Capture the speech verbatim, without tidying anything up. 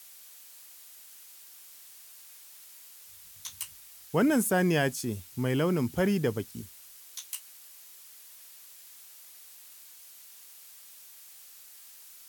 Wannan saniya ce mai launin fari da baƙi.